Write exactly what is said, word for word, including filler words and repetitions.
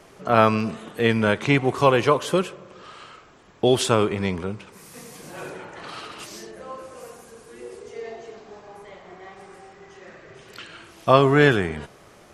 um, in uh, Keble College, Oxford, also in England. Oh, really?